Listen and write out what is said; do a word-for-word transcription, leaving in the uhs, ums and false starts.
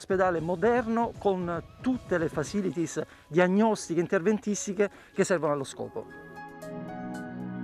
Ospedale moderno con tutte le facilities diagnostiche e interventistiche che servono allo scopo.